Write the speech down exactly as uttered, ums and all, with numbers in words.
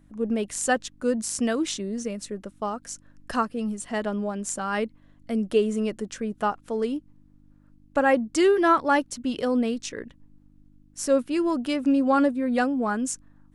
would make such good snowshoes," answered the fox, cocking his head on one side and gazing at the tree thoughtfully. "But I do not like to be ill-natured. So if you will give me one of your young ones,